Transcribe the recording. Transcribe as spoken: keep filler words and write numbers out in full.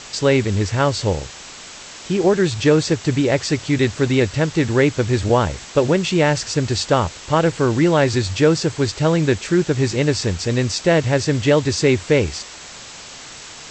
slave in his household. He orders Joseph to be executed for the attempted rape of his wife, but when she asks him to stop, Potiphar realizes Joseph was telling the truth of his innocence and instead has him jailed to save face.